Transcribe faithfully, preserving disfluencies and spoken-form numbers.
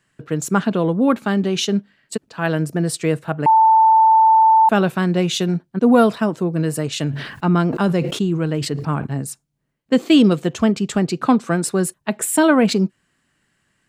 the Prince Mahidol Award Foundation, to Thailand's Ministry of Public Fellow Foundation, and the World Health Organization, among other key related partners. The theme of the twenty twenty conference was Accelerating